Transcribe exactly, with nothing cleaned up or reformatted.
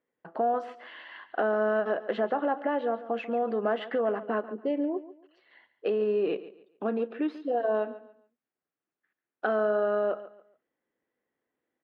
vacances. Euh, j'adore la plage, hein, franchement, dommage qu'on l'a pas à côté, nous. Et on est plus, euh, euh,